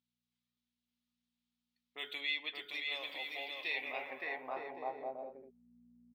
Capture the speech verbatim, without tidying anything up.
Rydw i wedi blino o bob dim a dim a dim a dim.